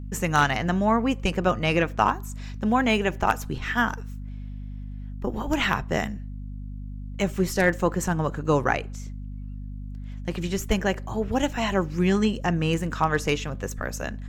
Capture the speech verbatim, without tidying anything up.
focusing on it. And the more we think about negative thoughts, the more negative thoughts we have. But what would happen if we started focusing on what could go right? Like if you just think like, oh, what if I had a really amazing conversation with this person?